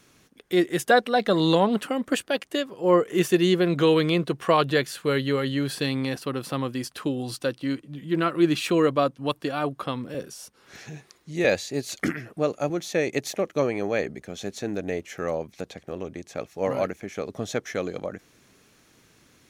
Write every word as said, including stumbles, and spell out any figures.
is that like a long-term perspective, or is it even going into projects where you are using uh, sort of some of these tools that you you're not really sure about what the outcome is? Yes, it's well, I would say it's not going away because it's in the nature of the technology itself, or right. artificial, conceptually of artificial.